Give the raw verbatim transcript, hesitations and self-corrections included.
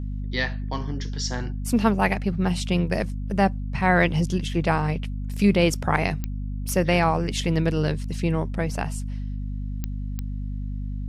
Yeah, one hundred percent. Sometimes I get people messaging that if their parent has literally died a few days prior, so they are literally in the middle of the funeral process.